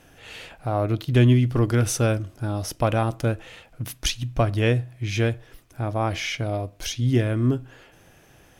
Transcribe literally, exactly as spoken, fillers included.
Do té daňové progrese spadáte v případě, že váš příjem